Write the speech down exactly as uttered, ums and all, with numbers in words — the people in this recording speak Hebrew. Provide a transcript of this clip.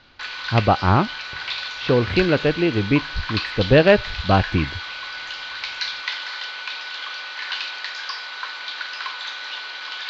הבאה, שהולכים לתת לי ריבית מצטברת בעתיד.